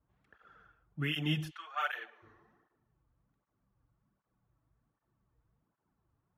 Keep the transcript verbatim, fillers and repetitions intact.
We need to hurry.